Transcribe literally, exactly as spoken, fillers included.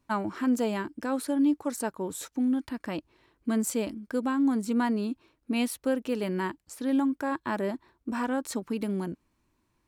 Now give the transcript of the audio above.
उनाव हानजाया गावसोरनि खरसाखौ सुफुंनो थाखाय मोनसे गोबां अनजिमानि मेचफोर गेलेना श्रीलंका आरो भारत सौफैदोंमोन।